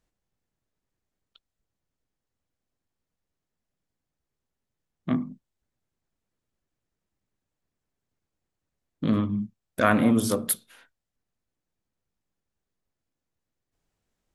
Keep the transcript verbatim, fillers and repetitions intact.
مم. مم. يعني ايه بالظبط؟